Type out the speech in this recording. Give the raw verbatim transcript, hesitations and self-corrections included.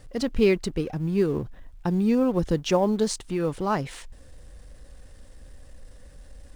It appeared to be a mule, a mule with a jaundiced view of life.